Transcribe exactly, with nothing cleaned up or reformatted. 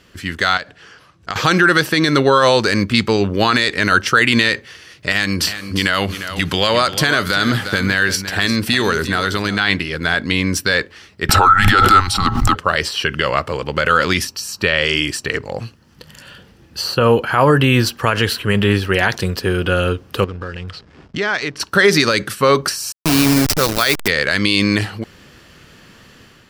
If you've got a hundred of a thing in the world and people want it and are trading it, and, and you know, you, know, you blow you up blow ten of them, them, then there's, there's ten fewer. There's now there's only ninety, and that means that it's harder to get them, so the, the price should go up a little bit, or at least stay stable. So how are these projects communities reacting to the token burnings? Yeah, it's crazy. Like, folks seem to like it. I mean,